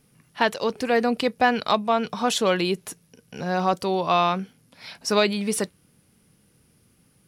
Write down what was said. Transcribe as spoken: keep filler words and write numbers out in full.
Hát ott tulajdonképpen abban hasonlítható a... Szóval így vissza